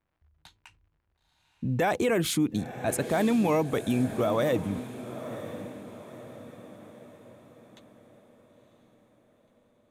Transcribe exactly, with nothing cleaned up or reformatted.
Da'irar shuɗi a tsakanin murabba'in rawaya biyu.